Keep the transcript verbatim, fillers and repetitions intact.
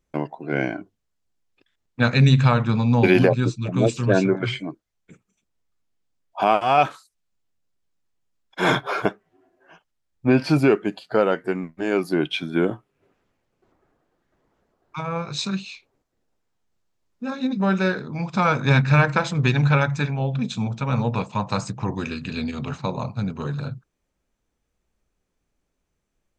Demek oluyor yani. Ya en iyi kardiyonun ne Biriyle olduğunu biliyorsundur, yapmak kendi konuşturmuşumdur. başına. Ha, ne çiziyor peki karakterini? Ne yazıyor, çiziyor? Aa, şey ya yine böyle muhtemelen yani karakter şimdi benim karakterim olduğu için muhtemelen o da fantastik kurguyla ilgileniyordur falan hani böyle.